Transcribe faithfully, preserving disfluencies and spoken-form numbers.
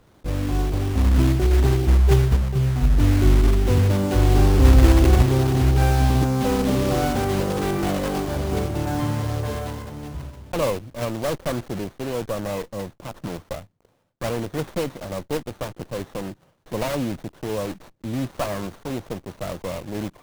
Hello and welcome to this video demo of Patmorpher. My name is Richard and I've built this application to allow you to create new sounds for your synthesizer really